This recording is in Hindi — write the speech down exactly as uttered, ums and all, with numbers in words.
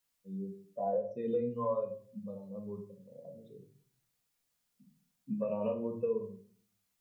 ये पैरासेलिंग और बनाना बोट करना है यार मुझे। बनाना बोट तो